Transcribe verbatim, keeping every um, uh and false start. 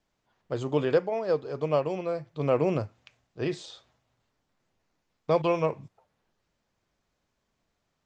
Mas o goleiro é bom, é, o- é Donnarumma, né? Donnarumma, é isso? Não, Donnarumma.